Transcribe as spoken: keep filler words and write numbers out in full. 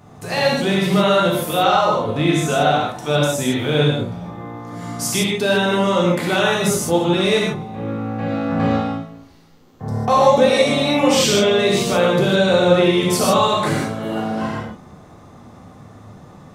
Endlich mal eine Frau, die sagt, was sie will. Es gibt da nur ein kleines Problem. Oh Baby, muschel nicht beim Dirty Talk.